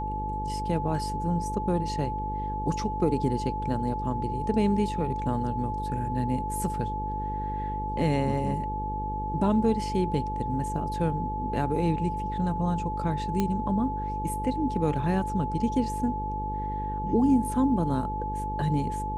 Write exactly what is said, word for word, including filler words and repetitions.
İlişkiye başladığımızda böyle şey. O çok böyle gelecek planı yapan biriydi. Benim de hiç öyle planlarım yoktu yani hani sıfır. Ee, Ben böyle şeyi beklerim. Mesela atıyorum ya böyle evlilik fikrine falan çok karşı değilim ama isterim ki böyle hayatıma biri girsin. O insan bana hani